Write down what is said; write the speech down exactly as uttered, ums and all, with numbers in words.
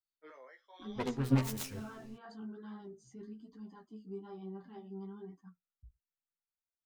Bere ikusmena fidagarria sormenaren zirrikituetatik bidaia ederra egin genuen eta.